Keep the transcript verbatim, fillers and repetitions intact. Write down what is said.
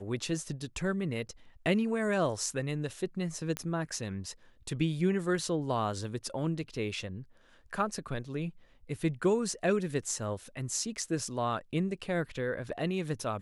which is to determine it anywhere else than in the fitness of its maxims to be universal laws of its own dictation. Consequently, if it goes out of itself and seeks this law in the character of any of its objects,